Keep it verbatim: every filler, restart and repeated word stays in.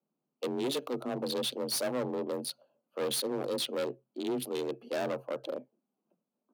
A musical composition of several movements for a single instrument, usually the pianoforte.